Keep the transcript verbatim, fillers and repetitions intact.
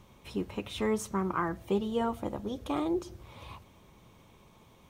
A few pictures from our video for the weekend.